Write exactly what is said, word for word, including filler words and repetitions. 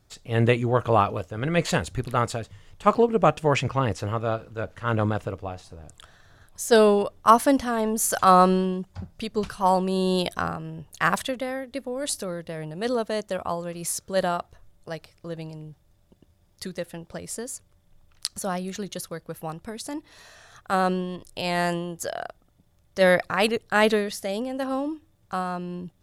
and that you work a lot with them. And it makes sense. People downsize. Talk a little bit about divorcing clients and how the, the condo method applies to that. So oftentimes um, people call me um, after they're divorced or they're in the middle of it. They're already split up, like living in two different places. So I usually just work with one person. Um, and uh, they're either, either staying in the home, um,